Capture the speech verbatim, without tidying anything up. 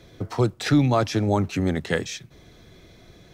put too much in one communication.